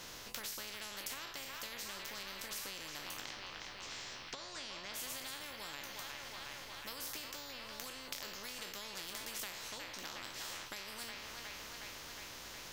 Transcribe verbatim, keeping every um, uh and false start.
persuaded on the topic, there's no point in persuading them on it. Bullying, this is another one. Most people wouldn't agree to bullying, at least I hope not. Right? You wouldn't